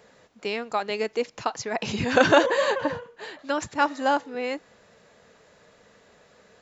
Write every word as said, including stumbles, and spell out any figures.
Damn, got negative thoughts right here. No self love man.